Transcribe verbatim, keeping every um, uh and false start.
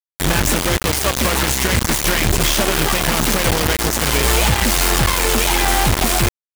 Massive reckless, stop motion, strength to strength. Shudder to think how incredible the reckless can be.